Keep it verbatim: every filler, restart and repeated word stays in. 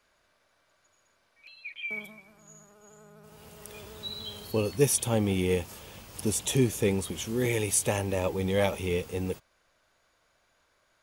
Well, at this time of year, there's two things which really stand out when you're out here in the